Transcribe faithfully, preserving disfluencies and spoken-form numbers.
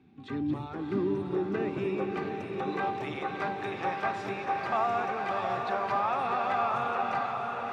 मालूम नहीं अभी तक है हंसी और मैं जवान।